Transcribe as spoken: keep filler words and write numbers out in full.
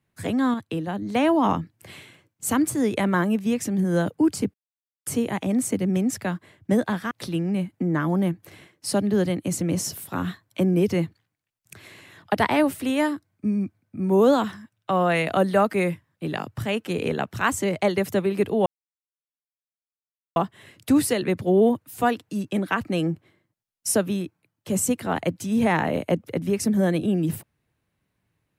ringere eller lavere. Samtidig er mange virksomheder utilbøjelige til at ansætte mennesker med arabklingende navne. Sådan lyder den sms fra Annette. Og der er jo flere m- måder at, at lokke, eller prikke, eller presse, alt efter hvilket ord du selv vil bruge folk i en retning, så vi kan sikre, at de her, at, at virksomhederne egentlig